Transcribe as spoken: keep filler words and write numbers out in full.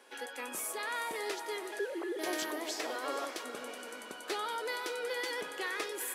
Te cansares de me vamos conversar.